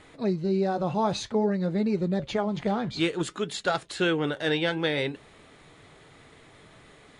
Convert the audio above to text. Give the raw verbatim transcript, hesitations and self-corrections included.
The uh, the highest scoring of any of the N A B Challenge games. Yeah, it was good stuff too, and, and a young man